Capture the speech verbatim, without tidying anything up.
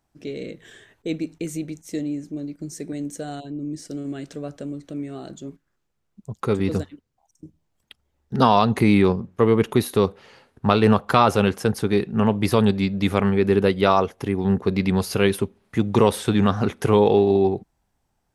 che ebi- esibizionismo, di conseguenza non mi sono mai trovata molto a mio agio. Ho Tu cosa capito. ne pensi? No, anche io, proprio per questo mi alleno a casa, nel senso che non ho bisogno di, di farmi vedere dagli altri, comunque di dimostrare che sono più grosso di un altro o